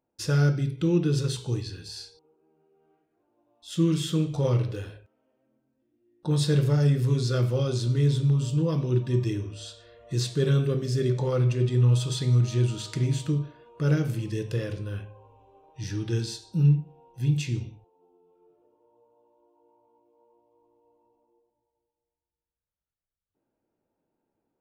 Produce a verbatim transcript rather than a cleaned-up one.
sabe todas as coisas. Sursum corda. Conservai-vos a vós mesmos no amor de Deus, esperando a misericórdia de nosso Senhor Jesus Cristo para a vida eterna. Judas um, vinte e um.